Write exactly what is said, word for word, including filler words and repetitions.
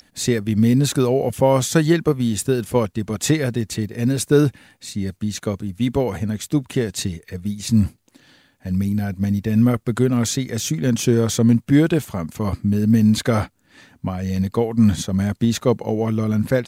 Ser vi mennesket over for os, så hjælper vi i stedet for at deportere det til et andet sted, siger biskop i Viborg Henrik Stubkjær til Avisen. Han mener, at man i Danmark begynder at se asylansøgere som en byrde frem for medmennesker. Marianne Gaarden, som er biskop over Lolland-Falster,